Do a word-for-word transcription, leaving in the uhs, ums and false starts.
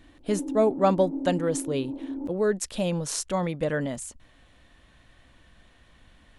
His throat rumbled thunderously. The words came with stormy bitterness.